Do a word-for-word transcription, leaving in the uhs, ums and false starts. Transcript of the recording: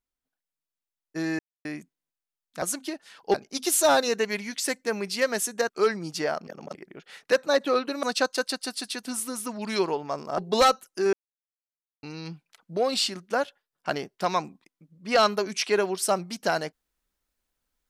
Ee, Lazım ki o yani iki saniyede bir yüksek damage yemesi Death ölmeyeceği an yanıma geliyor. Death Knight'ı öldürmen çat çat çat çat çat çat hızlı hızlı vuruyor olman lazım. Blood e, Bone Shield'lar hani tamam bir anda üç kere vursan bir tane